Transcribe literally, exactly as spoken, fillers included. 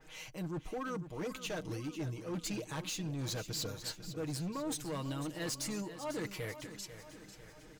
and reporter Brink Chudley in the O T Action News episodes. But he's most well known as two other characters.